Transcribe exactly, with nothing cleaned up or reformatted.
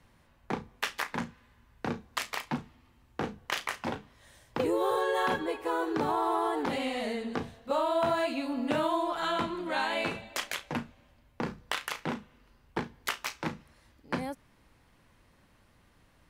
You won't love me come morning, boy, you know I'm right. Now